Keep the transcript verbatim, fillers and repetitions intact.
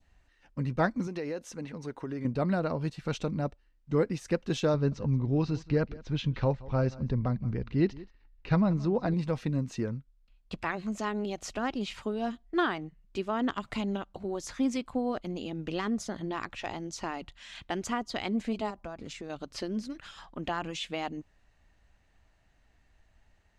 Und die Banken sind ja jetzt, wenn ich unsere Kollegin Dammler da auch richtig verstanden habe, deutlich skeptischer, wenn es um ein großes Gap zwischen Kaufpreis und dem Bankenwert geht. Kann man so eigentlich noch finanzieren? Die Banken sagen jetzt deutlich früher, nein. Die wollen auch kein hohes Risiko in ihren Bilanzen in der aktuellen Zeit. Dann zahlst du entweder deutlich höhere Zinsen und dadurch werden